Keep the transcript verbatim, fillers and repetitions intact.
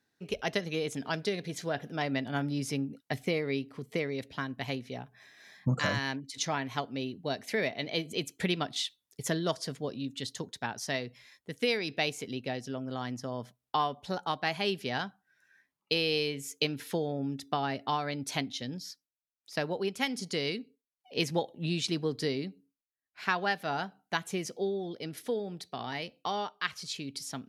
I don't think it isn't. I'm doing a piece of work at the moment and I'm using a theory called theory of planned behavior okay. um, to try and help me work through it. And it, it's pretty much, it's a lot of what you've just talked about. So the theory basically goes along the lines of our, pl- our behavior is informed by our intentions. So what we intend to do is what usually we'll do. However, that is all informed by our attitude to something.